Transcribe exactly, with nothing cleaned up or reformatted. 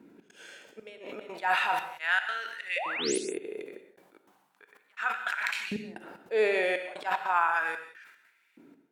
Men, men jeg har været... Øh, jeg har været ret lille. Øh, jeg har... Øh,